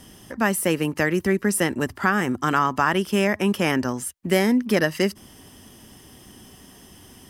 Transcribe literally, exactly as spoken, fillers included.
by saving thirty-three percent with Prime on all body care and candles. Then get a fifty